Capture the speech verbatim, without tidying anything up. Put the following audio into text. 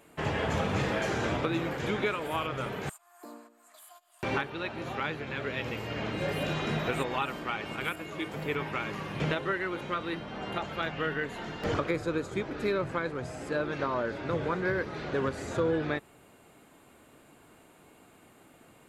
But you do get a lot of them. I feel like these fries are never ending. There's a lot of fries. I got the sweet potato fries. That burger was probably top five burgers. Okay, so the sweet potato fries were seven dollars. No wonder there were so many.